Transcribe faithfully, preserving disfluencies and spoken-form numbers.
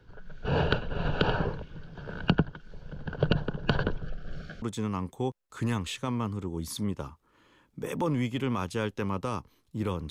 오르지는 않고 그냥 시간만 흐르고 있습니다. 매번 위기를 맞이할 때마다 이런